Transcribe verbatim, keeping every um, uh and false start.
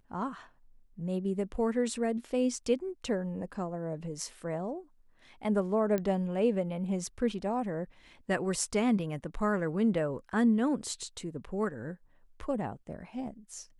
Ah, maybe the porter's red face didn't turn the colour of his frill, and the Lord of Dunlaven and his pretty daughter, that were standing at the parlour window, unknownst to the porter, put out their heads.